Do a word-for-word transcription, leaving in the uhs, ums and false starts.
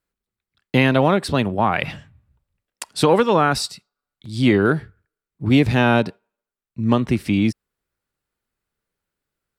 And I want to explain why. So over the last year, we have had monthly fees